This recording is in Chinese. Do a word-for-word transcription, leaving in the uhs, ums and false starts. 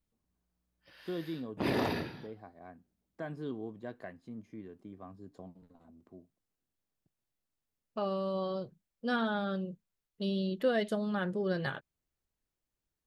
最近有去北海岸，但是我比较感兴趣的地方是中南部。呃，那你对中南部的哪